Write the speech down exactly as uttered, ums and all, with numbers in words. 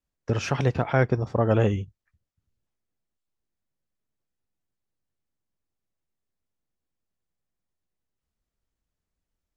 ترشح لي ك- حاجة كده اتفرج عليها ايه؟